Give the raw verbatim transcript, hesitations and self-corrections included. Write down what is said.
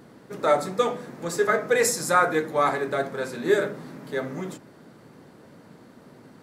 Então, você vai precisar adequar a realidade brasileira, que é muito